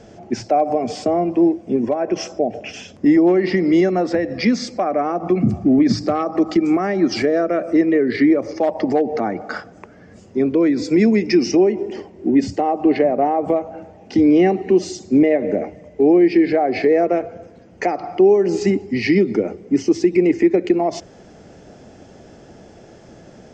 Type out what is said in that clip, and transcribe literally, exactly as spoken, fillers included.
está avançando em vários pontos. E hoje Minas é disparado o estado que mais gera energia fotovoltaica. Em dois mil e dezoito, o estado gerava quinhentos mega. Hoje já gera quatorze giga. Isso significa que nós